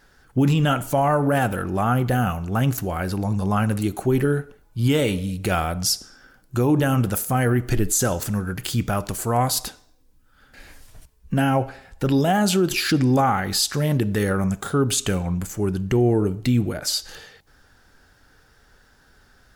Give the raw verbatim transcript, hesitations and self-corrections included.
Would he not far rather lie down lengthwise along the line of the equator? Yea, ye gods, go down to the fiery pit itself in order to keep out the frost? Now, that Lazarus should lie stranded there on the curbstone before the door of Dives